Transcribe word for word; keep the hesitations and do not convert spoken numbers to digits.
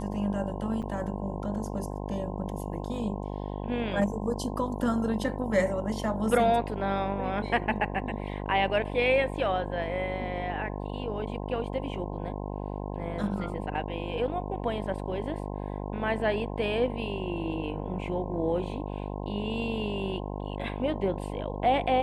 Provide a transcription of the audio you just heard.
eu tenho andado tão irritada com tantas coisas que têm acontecido aqui, Hum, mas eu vou te contando durante a conversa, eu vou deixar você pronto, não. descrever. Aí agora eu fiquei ansiosa. É, aqui hoje, porque hoje teve jogo, né? É, não sei se você Aham. sabe. Eu não acompanho essas coisas, mas aí teve um jogo hoje e. e- Meu Deus do céu. É, é